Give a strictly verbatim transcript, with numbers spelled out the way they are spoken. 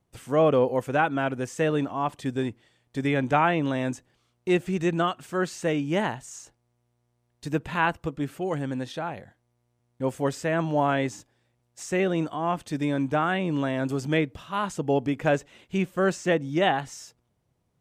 Frodo, or for that matter, the sailing off to the to the Undying Lands, if he did not first say yes to the path put before him in the Shire. You know, for Samwise, sailing off to the Undying Lands was made possible because he first said yes